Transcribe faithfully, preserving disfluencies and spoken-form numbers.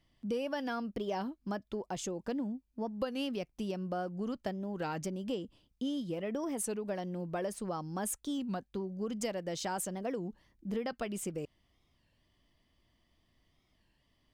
ದೇವನಾಂಪ್ರಿಯ ಮತ್ತು ಅಶೋಕನು ಒಬ್ಬನೇ ವ್ಯಕ್ತಿಯೆಂಬ ಗುರುತನ್ನು ರಾಜನಿಗೆ ಈ ಎರಡೂ ಹೆಸರುಗಳನ್ನು ಬಳಸುವ ಮಸ್ಕಿ ಮತ್ತು ಗುರ್ಜರದ ಶಾಸನಗಳು ದೃಢಪಡಿಸಿವೆ.